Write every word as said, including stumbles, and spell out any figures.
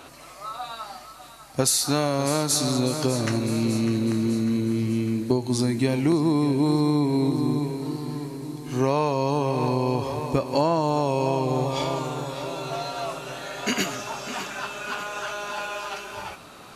پس از غم بغض گلو راه به آه